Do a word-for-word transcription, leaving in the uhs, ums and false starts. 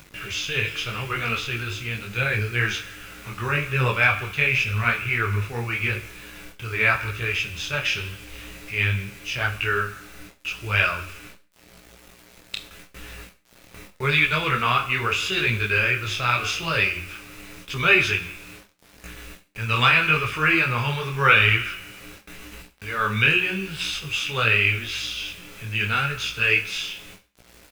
six, I know we're going to see this again today, that there's a great deal of application right here before we get to the application section in chapter twelve. Whether you know it or not, you are sitting today beside a slave. It's amazing. In the land of the free and the home of the brave, there are millions of slaves in the United States